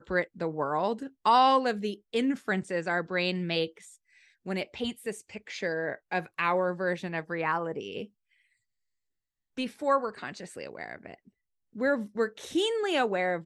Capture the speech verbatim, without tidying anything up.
interpret the world, all of the inferences our brain makes when it paints this picture of our version of reality before we're consciously aware of it. We're, we're keenly aware of